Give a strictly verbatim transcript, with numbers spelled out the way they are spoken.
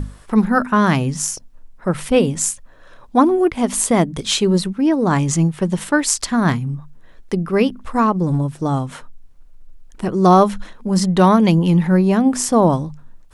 From her eyes, her face, one would have said that she was realizing for the first time the great problem of love, that love was dawning in her young soul